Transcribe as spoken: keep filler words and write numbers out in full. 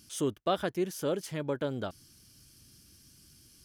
सोदपाखातीर search हें बटण दाम.